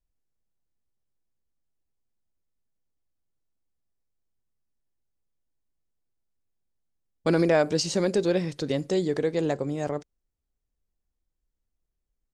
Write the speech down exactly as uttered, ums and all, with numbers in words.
Bueno, mira, precisamente tú eres estudiante y yo creo que la comida rápida